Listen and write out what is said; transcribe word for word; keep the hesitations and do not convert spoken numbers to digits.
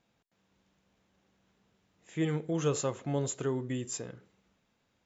фильм ужасов монстры убийцы